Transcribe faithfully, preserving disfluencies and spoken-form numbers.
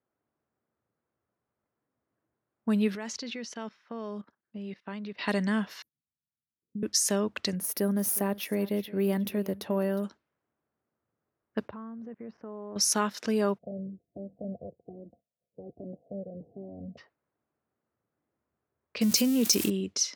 When you've rested yourself full, may you find you've had enough. Root soaked and stillness saturated, re-enter the toil. The palms of your soul softly open, open upward, open foot and hand. Continue to eat.